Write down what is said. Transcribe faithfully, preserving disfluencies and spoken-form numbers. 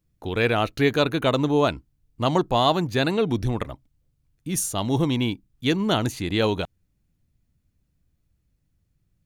കുറെ രാഷ്ട്രീയക്കാർക്ക് കടന്നുപോവാൻ നമ്മൾ പാവം ജനങ്ങൾ ബുദ്ധിമുട്ടണം. ഈ സമൂഹം ഇനി എന്നാണ് ശരിയാവുക?